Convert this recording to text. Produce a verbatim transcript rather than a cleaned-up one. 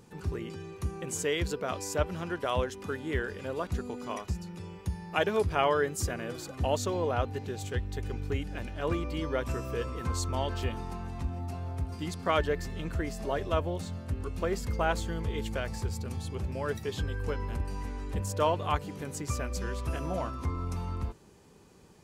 complete and saves about seven hundred dollars per year in electrical costs. Idaho Power incentives also allowed the district to complete an L E D retrofit in the small gym. These projects increased light levels, replaced classroom H V A C systems with more efficient equipment, installed occupancy sensors, and more.